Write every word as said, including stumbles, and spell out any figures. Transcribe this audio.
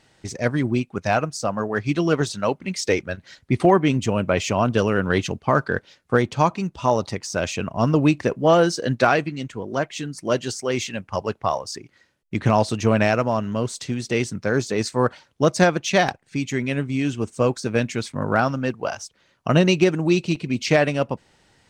Every week with Adam Summer, where he delivers an opening statement before being joined by Sean Diller and Rachel Parker for a talking politics session on the week that was and diving into elections, legislation, and public policy. You can also join Adam on most Tuesdays and Thursdays for Let's Have a Chat, featuring interviews with folks of interest from around the Midwest. On any given week, he could be chatting up a